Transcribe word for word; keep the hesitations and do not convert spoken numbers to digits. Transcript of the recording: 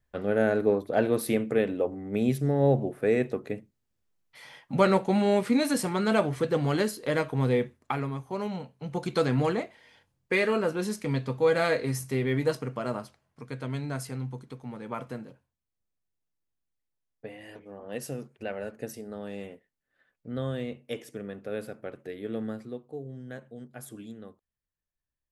¿No era algo, algo siempre lo mismo, buffet o qué? Bueno, como fines de semana era buffet de moles, era como de a lo mejor un, un poquito de mole, pero las veces que me tocó era este bebidas preparadas, porque también hacían un poquito como de bartender. Perro, eso la verdad casi no he, no he experimentado esa parte. Yo lo más loco, una, un azulino.